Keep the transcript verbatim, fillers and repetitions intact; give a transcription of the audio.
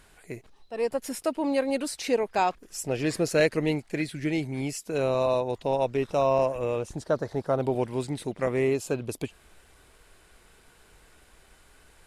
Tady je ta cesta poměrně dost široká. Snažili jsme se, kromě některých zúžených míst, o to, aby ta lesnická technika nebo odvozní soupravy se bezpečně